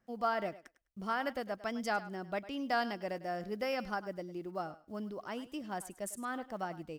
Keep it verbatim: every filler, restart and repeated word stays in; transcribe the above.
ಮುಬಾರಕ್, ಭಾರತದ ಪಂಜಾಬ್‌ನ ಬಟಿಂಡಾ ನಗರದ ಹೃದಯಭಾಗದಲ್ಲಿರುವ ಒಂದು ಐತಿಹಾಸಿಕ ಸ್ಮಾರಕವಾಗಿದೆ.